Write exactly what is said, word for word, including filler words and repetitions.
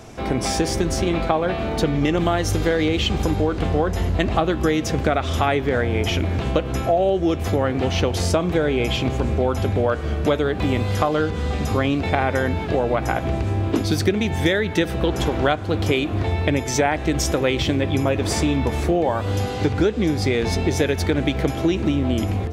Consistency in color to minimize the variation from board to board, and other grades have got a high variation. But all wood flooring will show some variation from board to board, whether it be in color, grain pattern, or what have you. So it's going to be very difficult to replicate an exact installation that you might have seen before. The good news is, is that it's going to be completely unique.